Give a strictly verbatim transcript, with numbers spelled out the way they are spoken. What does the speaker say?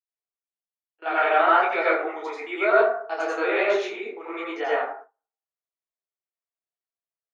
La gramàtica compositiva esdevé així un mitjà.